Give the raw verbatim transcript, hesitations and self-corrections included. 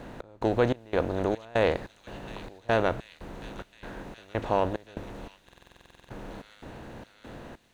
กูก็ยินดีกับมึงด้วยกูแค่แบบไม่พร้อมเลย